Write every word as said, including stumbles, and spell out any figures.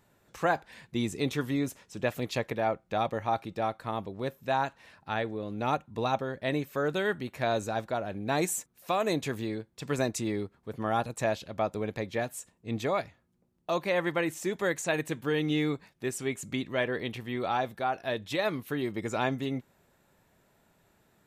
prep these interviews, so definitely check it out, dobber hockey dot com. But with that, I will not blabber any further because I've got a nice, fun interview to present to you with Murat Atesh about the Winnipeg Jets. Enjoy. Okay, everybody, super excited to bring you this week's Beat Writer interview. I've got a gem for you because I'm being